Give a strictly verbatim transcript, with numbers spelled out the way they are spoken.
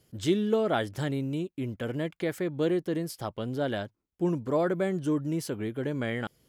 जिल्लो राजधानींनी internet cafe बरे तरेन स्थापन जाल्यात, पूण ब्रॉडबँड जोडणी सगळेकडेन मेळना.